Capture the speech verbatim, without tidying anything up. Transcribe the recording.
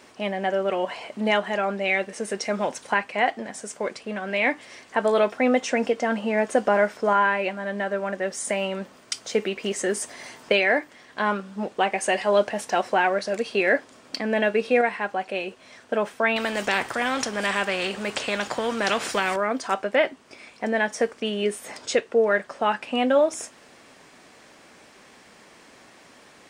and another little nail head on there. This is a Tim Holtz plaquette, and this is fourteen on there. Have a little Prima trinket down here. It's a butterfly, and then another one of those same chippy pieces there. Um, like I said, Hello Pastel flowers over here. And then over here I have like a little frame in the background, and then I have a mechanical metal flower on top of it. And then I took these chipboard clock handles